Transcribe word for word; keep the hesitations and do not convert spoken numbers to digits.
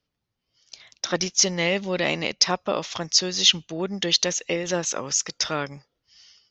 Traditionell wurde eine Etappe auf französischem Boden durch das Elsass ausgetragen.